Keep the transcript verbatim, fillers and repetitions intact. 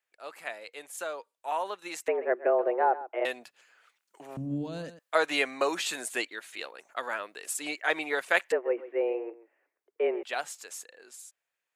Okay, and so all of these things are building up, and what are the emotions that you're feeling around this? I mean, you're effectively seeing injustices